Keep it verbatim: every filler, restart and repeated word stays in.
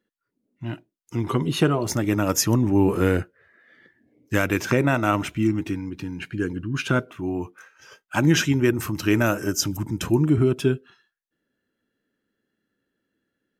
Ja. Nun komme ich ja noch aus einer Generation, wo äh, ja der Trainer nach dem Spiel mit den mit den Spielern geduscht hat, wo angeschrien werden vom Trainer äh, zum guten Ton gehörte.